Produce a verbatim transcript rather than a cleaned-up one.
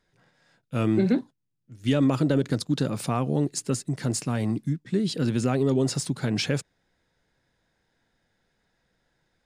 Ähm, mhm. Wir machen damit ganz gute Erfahrungen. Ist das in Kanzleien üblich? Also wir sagen immer, bei uns hast du keinen Chef.